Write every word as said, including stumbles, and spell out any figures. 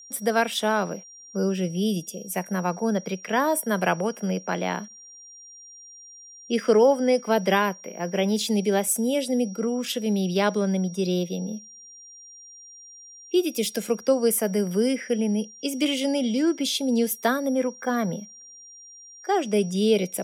до Варшавы. Вы уже видите из окна вагона прекрасно обработанные поля. Их ровные квадраты, ограниченные белоснежными грушевыми и яблонными деревьями. Видите, что фруктовые сады выхолены и сбережены любящими неустанными руками. Каждая деревца